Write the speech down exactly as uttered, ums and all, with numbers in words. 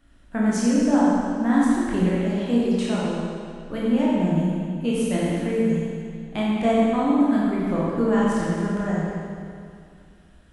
From his youth up, Master Peter had hated trouble. When he had money, he spent it freely, and fed only hungry folk who asked him for bread.